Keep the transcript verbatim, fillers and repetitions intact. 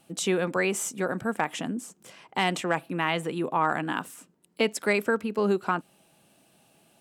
to embrace your imperfections and to recognize that you are enough. It's great for people who con-